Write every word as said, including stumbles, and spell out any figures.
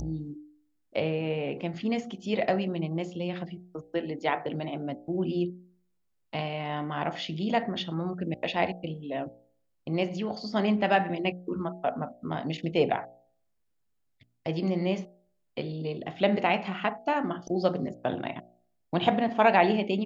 آه، كان في ناس كتير قوي من الناس اللي هي خفيفة الظل دي، عبد المنعم مدبولي، آه، معرفش جيلك مش ممكن ما يبقاش عارف ال- الناس دي، وخصوصا انت بقى بما انك بتقول ما ما ما- مش متابع. دي من الناس اللي الافلام بتاعتها حتى محفوظة بالنسبة لنا يعني، ونحب نتفرج عليها تاني